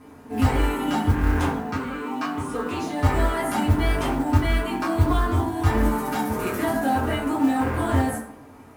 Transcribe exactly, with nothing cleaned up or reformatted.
Sou quem chegou esse médico, médico maluco, que canta bem do meu coração.